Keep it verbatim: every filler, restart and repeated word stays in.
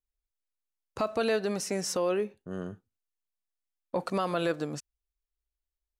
Pappa levde med sin sorg. Mm. Och mamma levde med